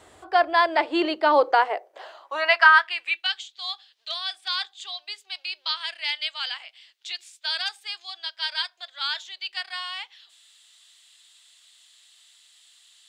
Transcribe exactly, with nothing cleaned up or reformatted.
करना नहीं लिखा होता है। उन्होंने कहा कि विपक्ष तो दो हज़ार चौबीस में भी बाहर रहने वाला है। जिस तरह से वो नकारात्मक राजनीति कर रहा है